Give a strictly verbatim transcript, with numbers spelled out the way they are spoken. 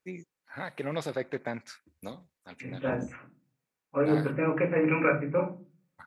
Sí, ajá, que no nos afecte tanto, ¿no? Al final. Exacto. Oye, Ah, pues tengo que salir un ratito.